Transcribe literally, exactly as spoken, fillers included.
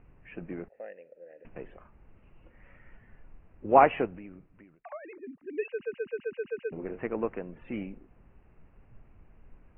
should be reclining on the night of Pesach. Why should we be reclining? We're going to take a look and see